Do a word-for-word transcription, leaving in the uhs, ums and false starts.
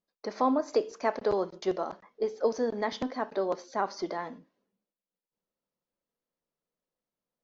The former state's capital of Juba is also the national capital of South Sudan.